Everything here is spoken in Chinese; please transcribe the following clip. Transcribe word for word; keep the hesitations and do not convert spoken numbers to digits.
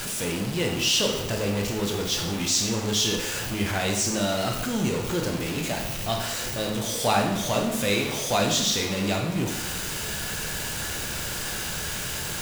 肥燕瘦，大家应该听过这个成语，形容的是女孩子呢各有各的美感啊。呃，环环肥，环是谁呢？杨玉。